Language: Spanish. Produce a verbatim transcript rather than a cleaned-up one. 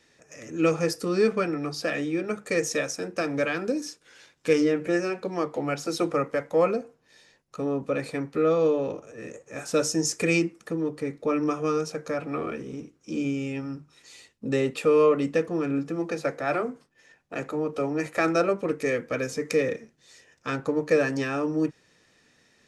Eh, Los estudios, bueno, no sé, hay unos que se hacen tan grandes que ya empiezan como a comerse su propia cola. Como por ejemplo eh, Assassin's Creed, como que cuál más van a sacar, ¿no? Y, y mm, de hecho ahorita con el último que sacaron, hay como todo un escándalo porque parece que han como que dañado mucho.